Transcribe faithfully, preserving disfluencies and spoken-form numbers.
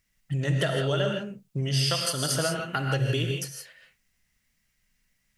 ان انت اولا مش شخص مثلا عندك بيت